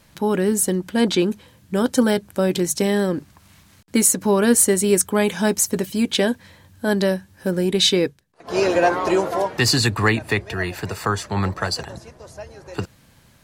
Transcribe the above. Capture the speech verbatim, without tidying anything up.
supporters and pledging not to let voters down. This supporter says he has great hopes for the future under her leadership. This is a great victory for the first woman president. For the